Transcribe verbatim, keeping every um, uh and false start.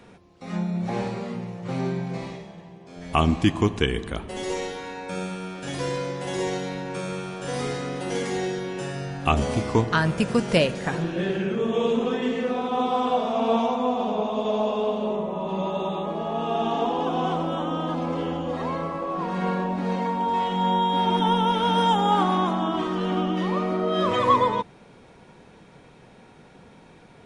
Anticoteca. Antico. Anticoteca.